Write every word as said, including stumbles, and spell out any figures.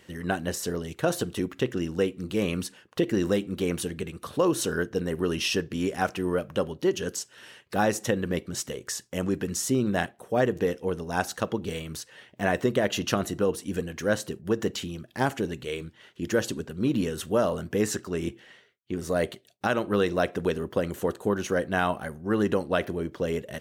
you're not necessarily accustomed to, particularly late in games, particularly late in games that are getting closer than they really should be after we're up double digits, guys tend to make mistakes. And we've been seeing that quite a bit over the last couple games. And I think actually Chauncey Billups even addressed it with the team after the game. He addressed it with the media as well. And basically, he was like, I don't really like the way that we're playing in fourth quarters right now. I really don't like the way we played at